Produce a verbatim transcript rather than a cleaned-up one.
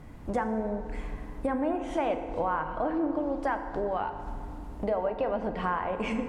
ยังยังไม่เสร็จว่ะเอ้ยมึงก็รู้จักกูอะเดี๋ยวไว้เก็บวันสุดท้าย